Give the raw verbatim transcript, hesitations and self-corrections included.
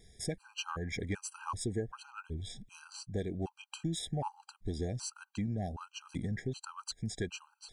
second charge against the House of Representatives is that it will be too small to possess due knowledge of the interests of its constituents.